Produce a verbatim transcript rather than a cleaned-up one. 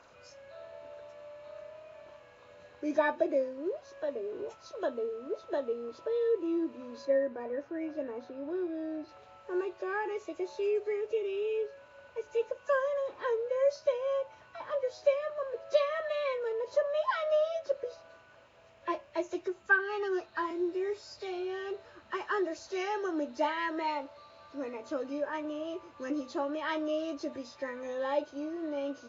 We got Badoos, Badoos, Badoos, Badoos, Boo-Doo, Sir Butterfrees, and I see woo-woos. Oh my god, I think I see root it is. I think I finally understand. I understand what my damn man when they tell me I need to be. I, I think I finally understand. I understand when my damn man when I told you I need, when he told me I need to be stronger like you, Nancy.